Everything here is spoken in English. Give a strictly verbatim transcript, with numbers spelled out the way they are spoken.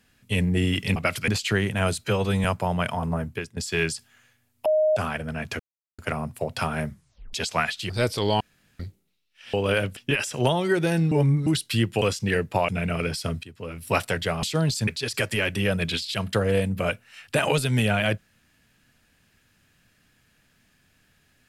in the in after the industry, and I was building up all my online businesses. Died, and then I took it on full time just last year. That's a long. Well, uh, yes, longer than most people listen to your pod. And I know that some people have left their job insurance and they just got the idea and they just jumped right in. But that wasn't me. I, I